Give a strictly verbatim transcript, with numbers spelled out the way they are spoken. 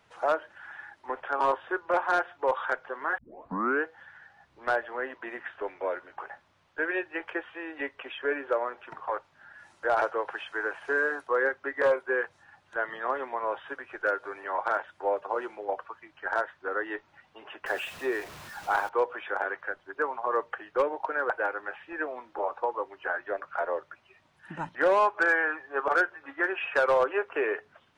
پس متناسب هست با خط مشی مجموعه بریکس دنبال میکنه. ببینید یک کسی یک کشوری زمانی که میخواد به اهدافش برسه باید بگرده زمینهای مناسبی که در دنیا هست، بادهای موافقی که هست برای اینکه کشتی اهدافش رو حرکت بده اونها رو پیدا بکنه و در مسیر اون بادها و اون جریان قرار بگیره. یا به عبارت دیگری شرایط